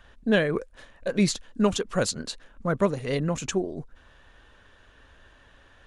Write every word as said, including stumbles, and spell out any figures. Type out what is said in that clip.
No, at least not at present. My brother here, not at all.